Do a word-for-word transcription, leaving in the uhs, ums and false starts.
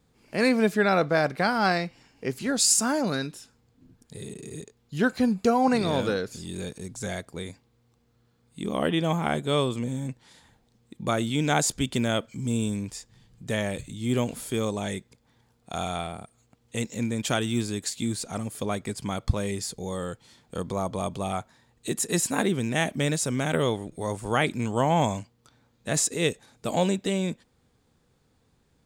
And even if you're not a bad guy, if you're silent, it, you're condoning yeah, all this. Yeah, exactly. You already know how it goes, man. By you not speaking up means that you don't feel like, uh, and, and then try to use the excuse, I don't feel like it's my place or or blah, blah, blah. It's it's not even that, man. It's a matter of, of right and wrong. That's it. The only thing